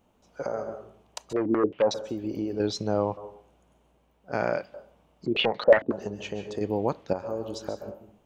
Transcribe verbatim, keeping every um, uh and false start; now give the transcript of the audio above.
uh, the weird best PvE. There's no, uh, you can't craft an enchant table. What the hell just happened?